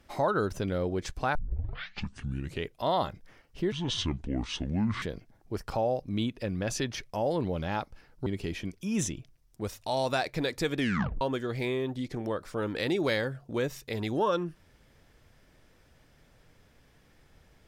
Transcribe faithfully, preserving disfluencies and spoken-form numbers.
harder to know which platform to communicate on. Here's a simpler solution. With call, meet, and message all in one app, communication easy. With all that connectivity in the palm of your hand, you can work from anywhere with anyone.